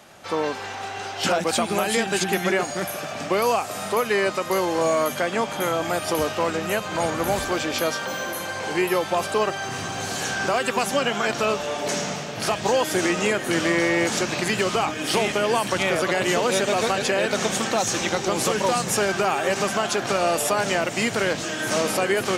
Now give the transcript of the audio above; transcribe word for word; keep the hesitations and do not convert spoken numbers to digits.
То, чтобы там на ленточке прям было. То ли это был э, конек Метцела, то ли нет. Но в любом случае сейчас видеоповтор. Давайте посмотрим, это запрос или нет, или все-таки видео. Да, желтая лампочка нет, загорелась. Это, это, это означает... Это консультация, никакого Консультация, запроса. Да. Это значит, э, сами арбитры э, советуют